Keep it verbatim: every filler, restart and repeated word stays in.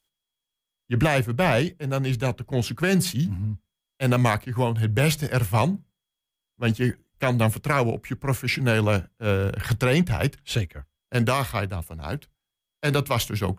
Je blijft erbij en dan is dat de consequentie. Mm-hmm. En dan maak je gewoon het beste ervan. Want je kan dan vertrouwen op je professionele uh, getraindheid. Zeker. En daar ga je dan vanuit. En dat was dus ook